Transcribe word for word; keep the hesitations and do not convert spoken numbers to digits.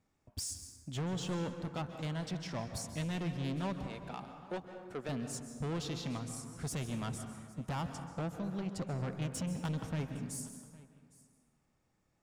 上昇とか energy drops エネルギーの低下を prevents 防止します防ぎます that often lead to overeating and cravings